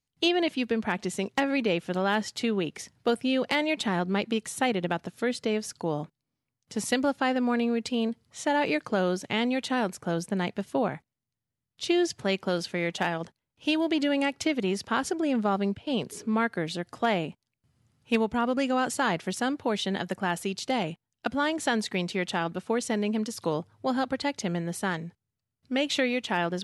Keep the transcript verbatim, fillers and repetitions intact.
Even if you've been practicing every day for the last two weeks, both you and your child might be excited about the first day of school. To simplify the morning routine, set out your clothes and your child's clothes the night before. Choose play clothes for your child. He will be doing activities possibly involving paints, markers, or clay. He will probably go outside for some portion of the class each day. Applying sunscreen to your child before sending him to school will help protect him in the sun. Make sure your child is